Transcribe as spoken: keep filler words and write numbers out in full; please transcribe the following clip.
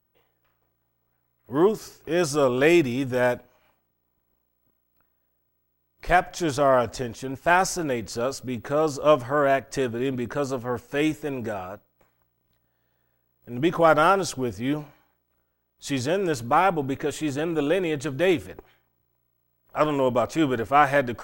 Ruth is a lady that captures our attention, fascinates us because of her activity and because of her faith in God. And to be quite honest with you, she's in this Bible because she's in the lineage of David. I don't know about you, but if I had to